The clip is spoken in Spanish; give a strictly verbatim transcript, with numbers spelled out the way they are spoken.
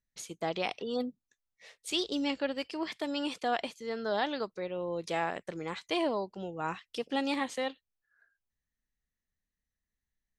universitaria. Y en- sí, y me acordé que vos también estabas estudiando algo, pero ¿ya terminaste o cómo vas? ¿Qué planeas hacer?